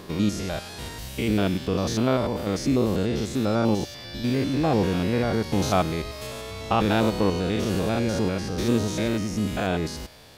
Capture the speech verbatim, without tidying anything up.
provincia. En el ámbito nacional ha sido de derechos ciudadanos legislado de manera responsable. Ha hablado por los derechos de varias organizaciones sociales y sindicales.